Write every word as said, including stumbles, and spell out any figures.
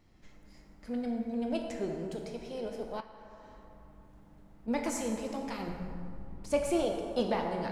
คือมันยังมันยังไม่ถึงจุดที่พี่รู้สึกว่าแมกกาซีนพี่ต้องการเซ็กซี่อีกแบบหนึ่งอะ